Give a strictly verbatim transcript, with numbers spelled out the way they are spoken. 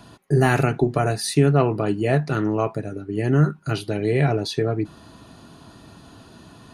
La recuperació del ballet en l'Òpera de Viena es degué a la seva vida.